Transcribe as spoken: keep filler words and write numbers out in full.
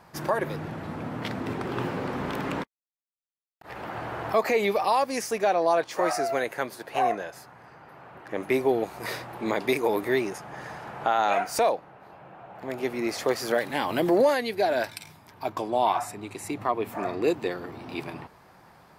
It's part of it. Okay, you've obviously got a lot of choices when it comes to painting this. And Beagle, my Beagle agrees. Um, so, I'm going to give you these choices right now. Number one, you've got a, a gloss. And you can see probably from the lid there even.